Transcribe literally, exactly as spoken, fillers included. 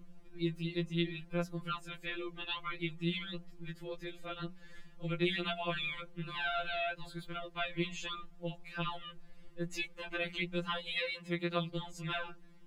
intervju, presskonferenser i fel ord, men han var intervjuad vid två tillfällen. Och det ena var ju när de skulle spela mot Bayern München och han tittar på det klippet, han ger intrycket av någon som är